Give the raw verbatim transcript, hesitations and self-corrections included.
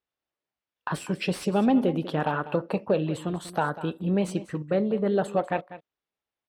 Ha successivamente dichiarato che quelli sono stati "i mesi più belli della sua carriera".